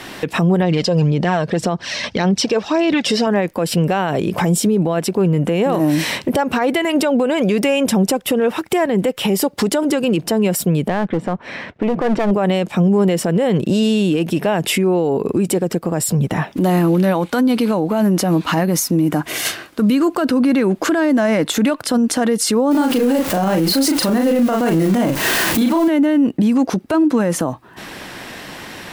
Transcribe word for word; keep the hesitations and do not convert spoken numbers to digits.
방문할 예정입니다. 그래서 양측의 화해를 주선할 것인가 이 관심이 모아지고 있는데요. 네. 일단 바이든 행정부는 유대인 정착촌을 확대하는 데 계속 부정적인 입장이었습니다. 그래서 블링컨 장관의 방문에서는 이 얘기가 주요 의제가 될 것 같습니다. 네, 오늘 어떤 얘기가 오가는지 한번 봐야겠습니다. 또 미국과 독일이 우크라이나에 주력 전차를 지원하기로 했다. 이 소식 전해드린 바가 있는데 이번에는 미국 국방부에서